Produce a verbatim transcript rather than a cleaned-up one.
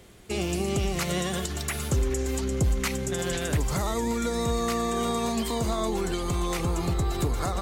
For how long, for how long?